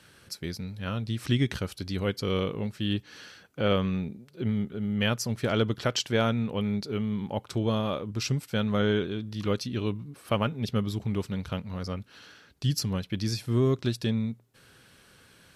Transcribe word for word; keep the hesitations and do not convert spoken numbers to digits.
Wesen, ja, die Pflegekräfte, die heute irgendwie ähm, im, im März irgendwie alle beklatscht werden und im Oktober beschimpft werden, weil die Leute ihre Verwandten nicht mehr besuchen dürfen in Krankenhäusern. Die zum Beispiel, die sich wirklich den